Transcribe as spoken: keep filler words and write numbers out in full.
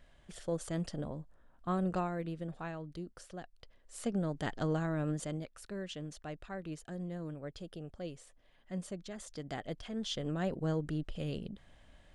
Faithful sentinel, on guard even while Duke slept, signaled that alarums and excursions by parties unknown were taking place, and suggested that attention might well be paid.